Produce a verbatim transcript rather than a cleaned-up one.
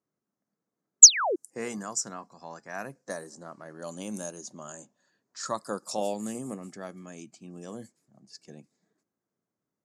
Hey, Nelson, alcoholic addict. That is not my real name. That is my trucker call name when I'm driving my eighteen-wheeler. I'm just kidding.